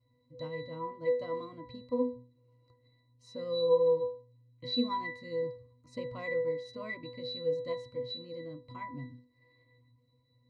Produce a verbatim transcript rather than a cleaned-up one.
die down, like the amount of people. So she wanted to say part of her story because she was desperate. She needed an apartment.